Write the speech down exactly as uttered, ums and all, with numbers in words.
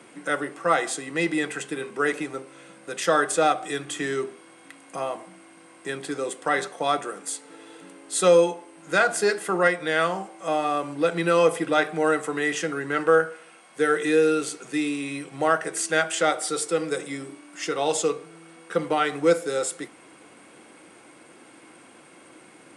every price. So you may be interested in breaking the, the charts up into um, into those price quadrants. So that's it for right now. Um, let me know if you'd like more information. Remember, there is the market snapshot system that you should also combine with this.